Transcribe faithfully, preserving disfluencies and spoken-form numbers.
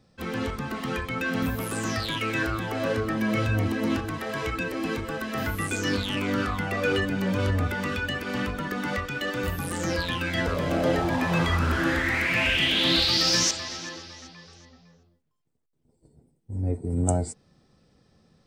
Maybe nice.